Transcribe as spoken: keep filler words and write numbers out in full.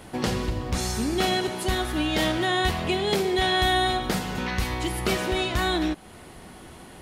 He never tells me I'm not good enough, just gives me